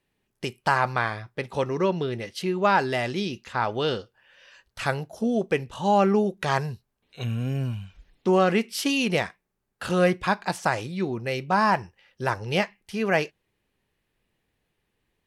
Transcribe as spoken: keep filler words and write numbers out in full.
ติดตามมาเป็นคนร่วมมือเนี่ยชื่อว่าแลลี่คาร์เวอร์ทั้งคู่เป็นพ่อลูกกันอืมตัวริชชี่เนี่ยเคยพักอาศัยอยู่ในบ้านหลังเนี้ยที่ไร